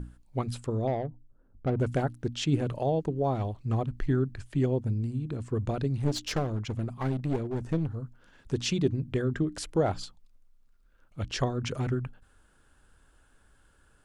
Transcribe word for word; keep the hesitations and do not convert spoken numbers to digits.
once for all, by the fact that she had all the while not appeared to feel the need of rebutting his charge of an idea within her that she didn't dare to express, a charge uttered